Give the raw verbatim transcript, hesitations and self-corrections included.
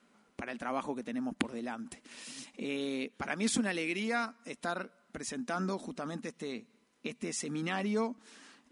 para el trabajo que tenemos por delante. Eh, para mí es una alegría estar presentando justamente este, este seminario